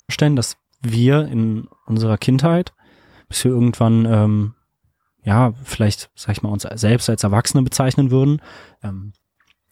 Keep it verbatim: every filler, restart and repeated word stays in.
vorstellen, dass wir in unserer Kindheit, bis wir irgendwann, ähm, ja, vielleicht, sag ich mal, uns selbst als Erwachsene bezeichnen würden, ähm,